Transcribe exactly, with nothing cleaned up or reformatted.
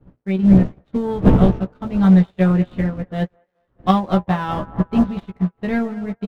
creating this tool, but also coming on the show to share with us all about the things we should consider when we're